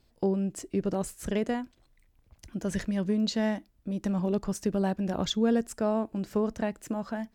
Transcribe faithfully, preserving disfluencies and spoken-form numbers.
und über das zu reden. Und dass ich mir wünsche, mit einem Holocaust-Überlebenden an Schulen zu gehen und Vorträge zu machen.